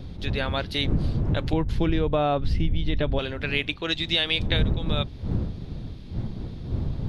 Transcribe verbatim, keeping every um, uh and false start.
যদি আমার যেই পোর্টফোলিও বা সিভি যেটা বলেন ওটা রেডি করে যদি আমি একটা এরকম